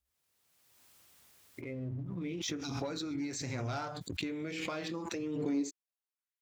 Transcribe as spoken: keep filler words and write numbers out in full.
É, realmente, após eu ouvir esse relato, porque meus pais não têm um conhecimento